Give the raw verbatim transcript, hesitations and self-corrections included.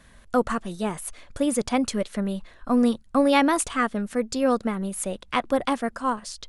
Oh, Papa, yes, please attend to it for me, only, only I must have him for dear old Mammy's sake, at whatever cost.